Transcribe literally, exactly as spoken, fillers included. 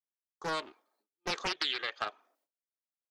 ก็ไม่ค่อยดีเลยครับ